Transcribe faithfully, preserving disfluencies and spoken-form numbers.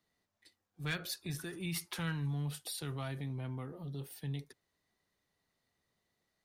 Webbs is the easternmost surviving member of the Finnic.